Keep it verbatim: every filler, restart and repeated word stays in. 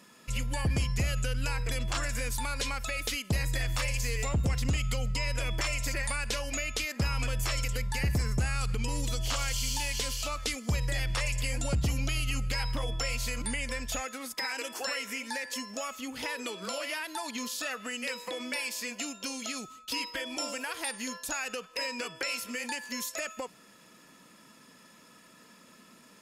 You want me dead or locked in prison? Smile in my face, see that's that fake shit. Fuck watching me go get a paycheck. If I don't make it, I'ma take it. The gas is loud, the moves are quiet. You niggas fucking with that bacon. What you mean you got probation? Me and them charges was kinda crazy. Let you off, you had no lawyer. I know you sharing information. You do you, keep it moving. I'll have you tied up in the basement if you step up.